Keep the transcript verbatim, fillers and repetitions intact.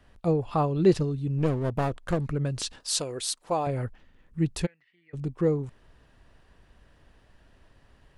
"Oh, how little you know about compliments, Sir Squire," returned he of the Grove.